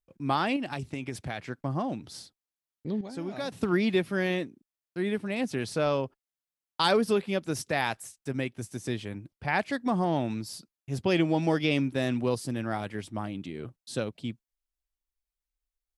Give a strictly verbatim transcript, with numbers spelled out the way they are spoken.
Mine, I think, is Patrick Mahomes. Oh, wow. So we've got three different three different answers. So I was looking up the stats to make this decision. Patrick Mahomes has played in one more game than Wilson and Rodgers, mind you. So keep